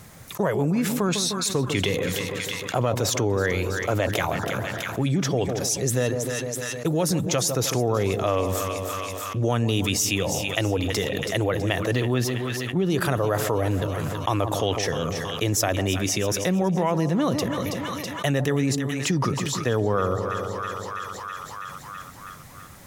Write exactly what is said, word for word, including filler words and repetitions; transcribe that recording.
Right, when we first spoke to you, Dave, about the story of Ed Gallagher, what you told us is that it wasn't just the story of one Navy SEAL and what he did and what it meant, that it was really a kind of a referendum on the culture inside the Navy SEALs and more broadly the military, and that there were these two groups. There were